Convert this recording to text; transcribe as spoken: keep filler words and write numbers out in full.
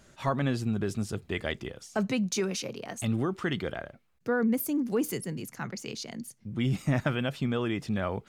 Hartman is in the business of big ideas. Of big Jewish ideas. And we're pretty good at it. But we're missing voices in these conversations. We have enough humility to know